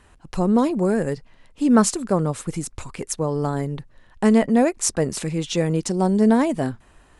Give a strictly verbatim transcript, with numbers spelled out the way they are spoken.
Upon my word, he must have gone off with his pockets well lined, and at no expense for his journey to London either.